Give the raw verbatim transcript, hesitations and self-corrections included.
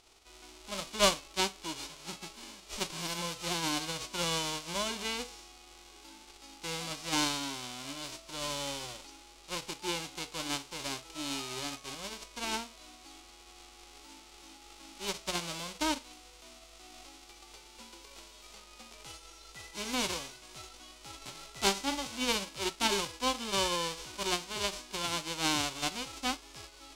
bueno, flor, cactus, que tenemos ya nuestros moldes, tenemos ya nuestro recipiente con la cera aquí delante nuestra y esperando a montar. Primero, pasamos bien el palo por, los, por las velas que van a llevar la mecha